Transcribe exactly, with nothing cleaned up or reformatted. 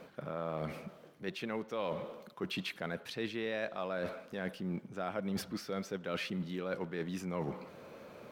Většinou to kočička nepřežije, ale nějakým záhadným způsobem se v dalším díle objeví znovu.